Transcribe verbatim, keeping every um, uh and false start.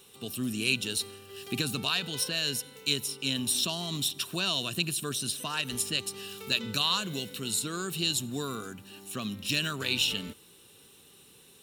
through the ages, because the Bible says it's in Psalms twelve, I think it's verses five and six, that God will preserve his word from generation